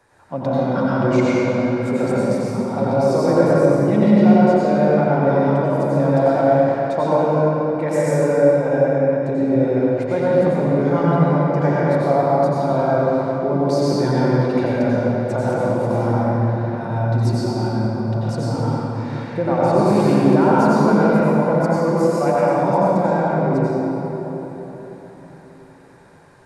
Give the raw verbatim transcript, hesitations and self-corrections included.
Und dann analytisch für das nächste Mal. Also sorry, dass es mir nicht klappt, aber wir haben trotzdem ja drei tolle Gäste, mit denen wir sprechen, von denen wir hören, direkt aus Baden zum Teil. Und wir haben die Möglichkeit, Zeit für Fragen, die zusammen dann zu machen. Genau, so viel dazu. Dann noch ganz kurz weiter aufgeteilt.